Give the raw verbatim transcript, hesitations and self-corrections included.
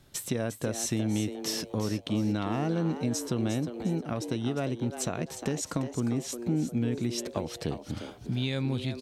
Ja, dass sie mit originalen Instrumenten aus der jeweiligen Zeit des Komponisten möglichst auftreten. Wir